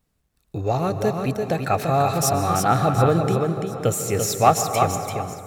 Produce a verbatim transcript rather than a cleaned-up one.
वातपित्तकफाः समानाः भवन्ति तस्य स्वास्थ्यं